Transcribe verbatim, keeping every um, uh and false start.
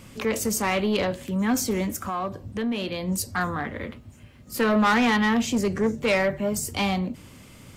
secret society of female students called the Maidens are murdered. So Mariana, she's a group therapist, and